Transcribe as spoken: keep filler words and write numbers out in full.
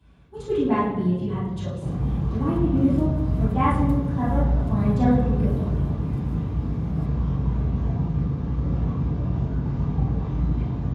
Which would you rather be if you had the choice? Divinely beautiful, or dazzlingly clever, or angelically good looking?